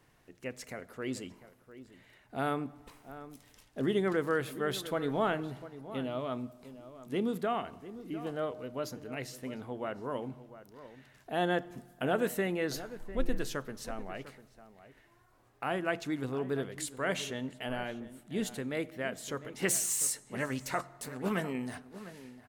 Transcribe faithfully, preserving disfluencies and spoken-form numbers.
it gets kind of crazy. Um, um, and reading over to verse verse twenty-one, you know, um, they moved on, even though it wasn't the nicest thing in the whole wide world. And uh, another thing is, what did the serpent sound like? I like to read with a little bit of expression, and I'm used to make that serpent hiss whenever he talked to the woman.